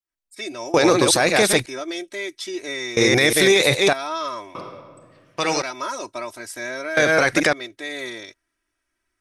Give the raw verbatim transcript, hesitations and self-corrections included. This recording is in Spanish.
Sí, no, Bueno, bueno, tú no, sabes porque que efectivamente chi- eh, Netflix Netflix está está programado para ofrecer eh, prácticamente prácticamente